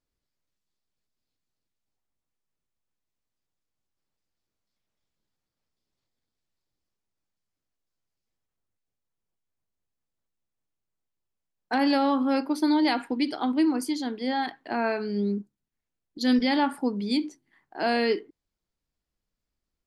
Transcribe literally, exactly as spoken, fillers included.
Alors, euh, concernant les afrobeats, en vrai, moi aussi, j'aime bien, euh, j'aime bien l'afrobeat. Euh,